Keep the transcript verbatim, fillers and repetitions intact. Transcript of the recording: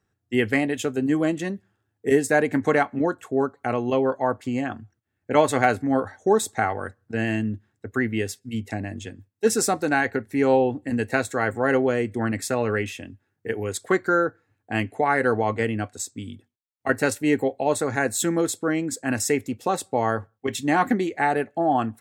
The advantage of the new engine is that it can put out more torque at a lower R P M. It also has more horsepower than the previous V ten engine. This is something that I could feel in the test drive right away during acceleration. It was quicker and quieter while getting up to speed. Our test vehicle also had Sumo springs and a Safety Plus bar, which now can be added on